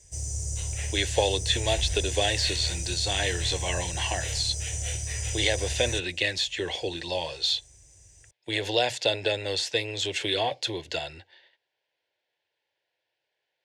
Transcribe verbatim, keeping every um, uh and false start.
We have followed too much the devices and desires of our own hearts. We have offended against your holy laws. We have left undone those things which we ought to have done,